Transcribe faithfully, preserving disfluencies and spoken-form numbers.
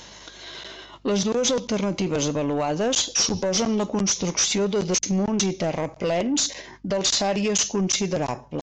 Les dues alternatives avaluades suposen la construcció de desmunts i terraplens d'alçàries considerables.